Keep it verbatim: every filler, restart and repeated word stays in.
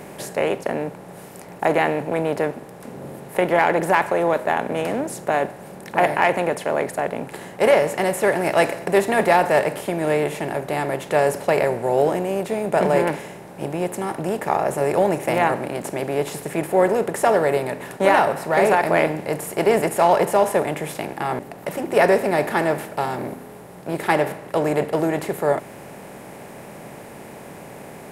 state. And again, we need to figure out exactly what that means, but right. I, I think it's really exciting. It is, and it's certainly, like, there's no doubt that accumulation of damage does play a role in aging, but mm-hmm. like, maybe it's not the cause or the only thing. Yeah. Or it's maybe it's just the feed-forward loop accelerating it. Who yeah, knows, right? Exactly. I mean, it's it is. It's all. It's also interesting. Um, I think the other thing I kind of um, you kind of alluded alluded to for